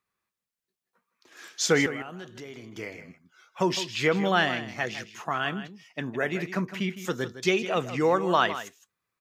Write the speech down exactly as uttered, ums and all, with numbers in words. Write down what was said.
So you're on the dating game. Host Jim Lang has you primed and ready to compete for the date of your life.